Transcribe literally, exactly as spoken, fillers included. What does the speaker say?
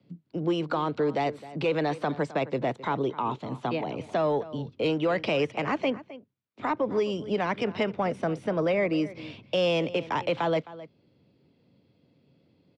we've gone through that's given us some perspective that's probably off in some yeah. way. So in your case, and I think probably, you know, I can pinpoint some similarities in if I, if I let